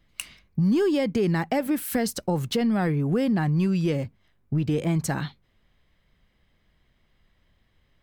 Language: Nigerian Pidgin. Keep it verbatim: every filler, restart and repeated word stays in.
New Year Day na every first of January wey na New Year we dey enter.